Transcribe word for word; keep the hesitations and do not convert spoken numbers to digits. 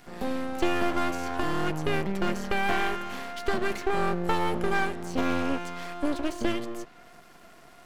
Где вас хватит твой свет, чтобы тьму поглотить, лишь бы сердце